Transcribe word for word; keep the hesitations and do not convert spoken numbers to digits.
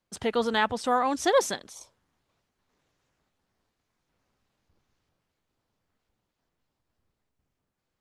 pickles and apples to our own citizens.